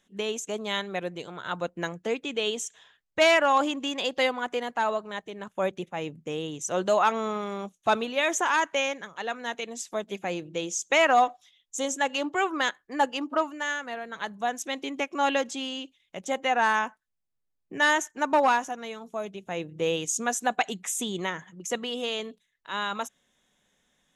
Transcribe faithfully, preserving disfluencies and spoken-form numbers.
days, ganyan. Meron ding umaabot ng thirty days. Pero hindi na ito yung mga tinatawag natin na forty-five days. Although ang familiar sa atin, ang alam natin is forty-five days. Pero since nag-improve na, nag-improve na, meron ng advancement in technology, et cetera, na nabawasan na yung forty-five days. Mas napaiksi na. Ibig sabihin, uh, mas